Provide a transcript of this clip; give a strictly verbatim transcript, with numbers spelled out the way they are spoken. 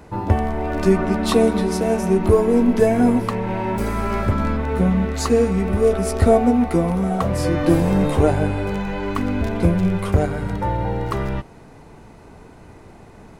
Dig the changes as they're going down. Gonna tell you what is come and gone. So don't cry, don't cry.